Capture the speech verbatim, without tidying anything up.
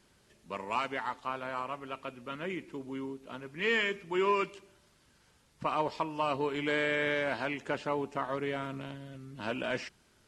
بالرابعة قال يا رب لقد بنيت بيوت، أنا بنيت بيوت. فأوحى الله إليه هل كسوت عريانا، هل أش